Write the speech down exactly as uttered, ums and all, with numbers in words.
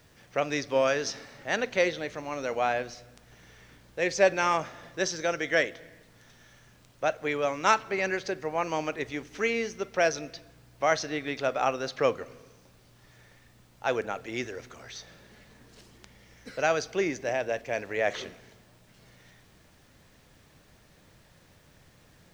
from these boys, and occasionally from one of their wives. They've said, now, this is going to be great, but we will not be interested for one moment if you freeze the present Varsity Glee Club out of this program. I would not be either, of course. But I was pleased to have that kind of reaction.